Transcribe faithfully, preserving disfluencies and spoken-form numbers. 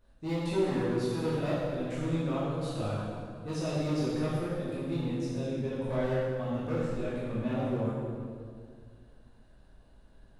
The interior was fitted up in a truly nautical style. His ideas of comfort and convenience having been acquired on the berth deck of a man of war.